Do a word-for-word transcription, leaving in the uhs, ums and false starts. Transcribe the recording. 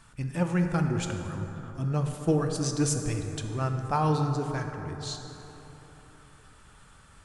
In every thunderstorm, enough force is dissipated to run thousands of factories.